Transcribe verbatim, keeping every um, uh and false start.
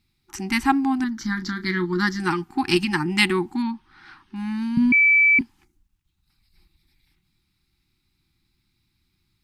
근데 삼 번은 지향절개를 원하지는 않고 애기는 안 내려고 음...